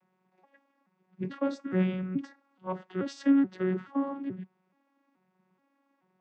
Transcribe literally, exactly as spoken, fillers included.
It was named after a cemetery found in